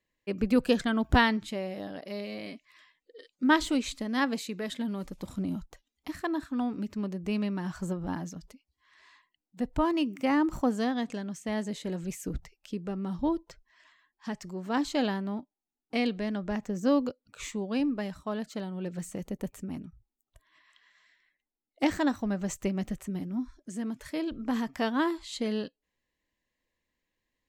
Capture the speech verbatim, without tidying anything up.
בדיוק יש לנו פאנצ'ר, משהו השתנה ושיבש לנו את התוכניות. איך אנחנו מתמודדים עם האכזבה הזאת? ופה אני גם חוזרת לנושא הזה של הוויסות, כי במהות התגובה שלנו אל בן או בת הזוג קשורים ביכולת שלנו לבסט את עצמנו. איך אנחנו מבסטים את עצמנו? זה מתחיל בהכרה של